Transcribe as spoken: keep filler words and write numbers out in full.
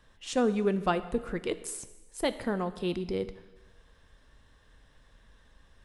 "Shall you invite the crickets?" said Colonel Katydid.